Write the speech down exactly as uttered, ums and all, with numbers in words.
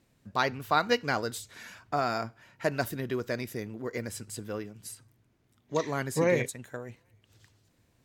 Biden finally acknowledged uh, had nothing to do with anything, were innocent civilians. What line is he right. dancing, Curry?